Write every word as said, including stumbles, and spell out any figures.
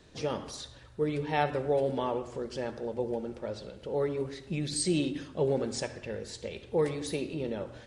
jumps, where you have the role model, for example, of a woman president, or you you see a woman secretary of state, or you see, you know,